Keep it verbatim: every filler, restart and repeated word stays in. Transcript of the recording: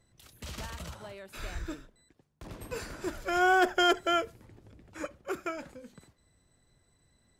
Last player standing.